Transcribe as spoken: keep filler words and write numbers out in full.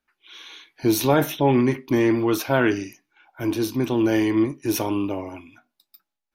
His lifelong nickname was Harry, and his middle name is unknown.